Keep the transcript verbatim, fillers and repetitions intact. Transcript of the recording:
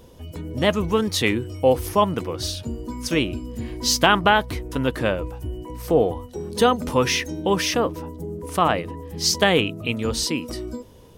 Never run to or from the bus. three. Stand back from the curb. four. Don't push or shove. five. Stay in your seat.